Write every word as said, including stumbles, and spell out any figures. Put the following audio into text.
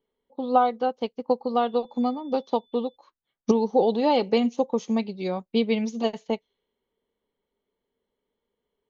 Okullarda, teknik okullarda okumanın böyle topluluk ruhu oluyor ya benim çok hoşuma gidiyor. Birbirimizi destek